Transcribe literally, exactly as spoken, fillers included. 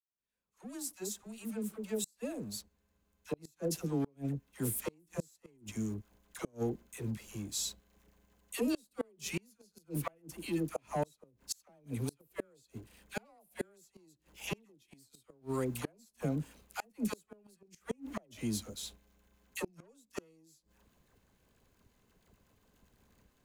Who is this who even forgives sins? Then he said to the woman, your faith has saved you. Go in peace. In this story, Jesus is invited to eat at the house of Simon. He was a Pharisee. Not all Pharisees hated Jesus or were against him. I think this one was intrigued by Jesus. In those days,